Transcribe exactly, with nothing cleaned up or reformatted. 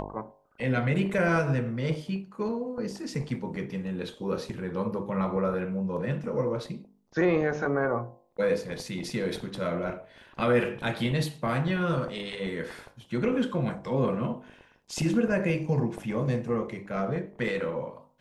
El América de México, ¿es ese equipo que tiene el escudo así redondo con la bola del mundo dentro o algo así? Sí, ese mero. Puede ser, sí, sí, he escuchado hablar. A ver, aquí en España, eh, yo creo que es como en todo, ¿no? Sí es verdad que hay corrupción dentro de lo que cabe, pero